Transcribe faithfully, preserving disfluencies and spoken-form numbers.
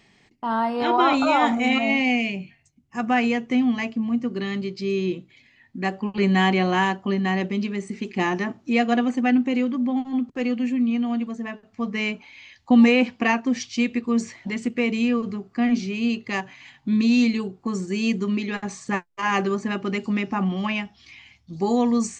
Ah, A eu a- Bahia amo. é, a Bahia tem um leque muito grande de da culinária lá, a culinária é bem diversificada. E agora você vai no período bom, no período junino, onde você vai poder comer pratos típicos desse período, canjica, milho cozido, milho assado, você vai poder comer pamonha, bolos